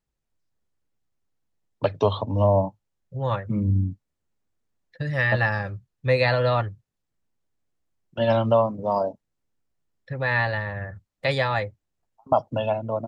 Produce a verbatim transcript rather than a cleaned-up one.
Bạch tuộc khổng lồ. Đúng rồi. Ừm, Thứ hai là Megalodon. Megalodon rồi. Thứ ba là cá voi. Mập Megalodon.